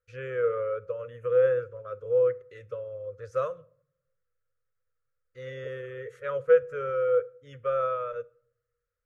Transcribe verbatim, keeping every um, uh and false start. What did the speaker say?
euh, dans l'ivresse, dans la drogue et dans des armes. Et, et en fait, euh, il va